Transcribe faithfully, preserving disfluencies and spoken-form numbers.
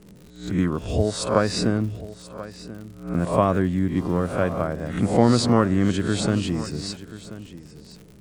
to be repulsed by sin, and that, Father, you would be glorified by that. Conform us more to the image of your Son, Jesus.